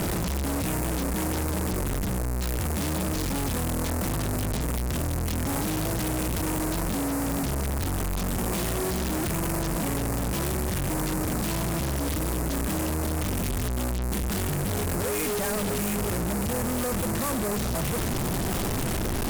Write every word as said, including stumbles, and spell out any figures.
Way down deep in the middle of the Congo,